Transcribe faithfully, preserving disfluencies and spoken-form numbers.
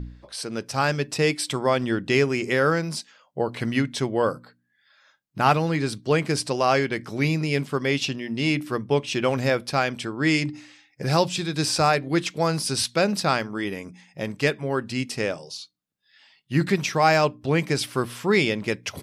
and the time it takes to run your daily errands or commute to work. Not only does Blinkist allow you to glean the information you need from books you don't have time to read, it helps you to decide which ones to spend time reading and get more details. You can try out Blinkist for free and get